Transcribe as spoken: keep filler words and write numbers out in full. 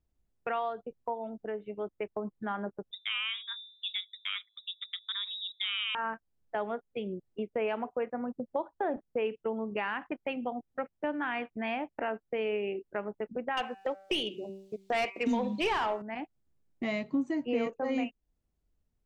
prós e contras de você continuar na sua cidade. Então, assim, isso aí é uma coisa muito importante, você ir para um lugar que tem bons profissionais, né, para você, para você cuidar do seu filho. Isso é primordial, né? É, com certeza. E eu também.